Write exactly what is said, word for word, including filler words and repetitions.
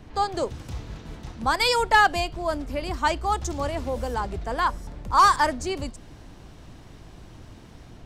ಮತ್ತೊಂದು ಮನೆಯೂಟ ಬೇಕು ಅಂತ ಹೇಳಿ ಹೈಕೋರ್ಟ್ ಮೊರೆ ಹೋಗಲಾಗಿತ್ತಲ್ಲ, ಆ ಅರ್ಜಿ